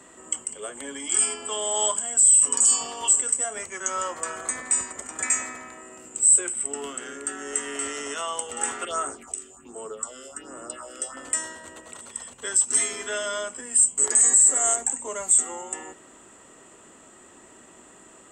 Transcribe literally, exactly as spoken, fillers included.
El angelito Jesús que te alegraba se fue a otra morada. Respira tristeza tu corazón.